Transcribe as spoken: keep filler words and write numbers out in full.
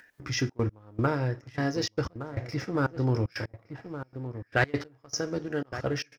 پیش گل محمد که ازش بخواد تکلیف مردم رو روشن تکلیف مردم رو رأیتون خواستن بدونن آخرش